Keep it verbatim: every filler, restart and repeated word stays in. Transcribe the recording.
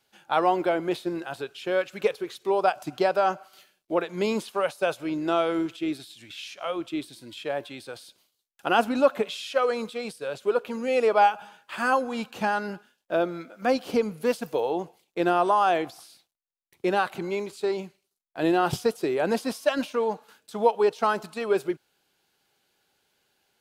our ongoing mission as a church. We get to explore that together, what it means for us as we know Jesus, as we show Jesus and share Jesus. And as we look at showing Jesus, we're looking really about how we can um, make him visible in our lives, in our community, and in our city. And this is central to what we're trying to do as we